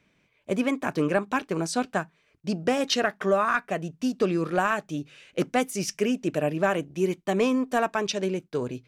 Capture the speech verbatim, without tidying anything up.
È diventato in gran parte una sorta di becera cloaca di titoli urlati e pezzi scritti per arrivare direttamente alla pancia dei lettori,